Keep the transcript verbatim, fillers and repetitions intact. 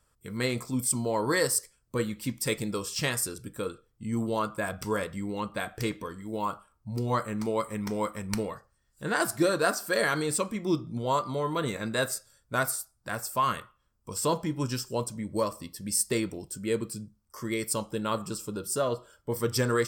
It may include some more risk, but you keep taking those chances because you want that bread. You want that paper. You want more and more and more and more. And that's good. That's fair. I mean, some people want more money, and that's that's that's fine. But some people just want to be wealthy, to be stable, to be able to create something not just for themselves, but for generations